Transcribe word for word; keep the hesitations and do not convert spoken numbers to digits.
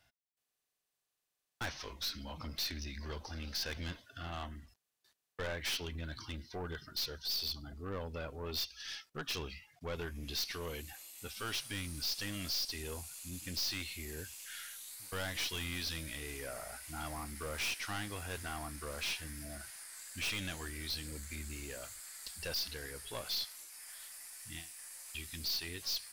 Hi folks, and welcome to the grill cleaning segment. Um, we're actually going to clean four different surfaces on a grill that was virtually weathered and destroyed. The first being the stainless steel. You can see here we're actually using a uh, nylon brush, triangle head nylon brush, and the machine that we're using would be the uh, Desiderio Plus. And you can see it's